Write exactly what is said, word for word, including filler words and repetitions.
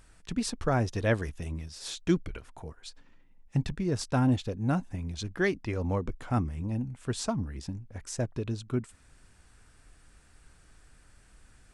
To be surprised at everything is stupid, of course, and to be astonished at nothing is a great deal more becoming and, for some reason, accepted as good